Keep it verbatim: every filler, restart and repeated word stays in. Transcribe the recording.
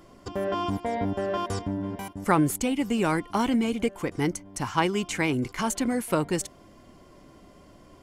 From state-of-the-art automated equipment to highly trained, customer-focused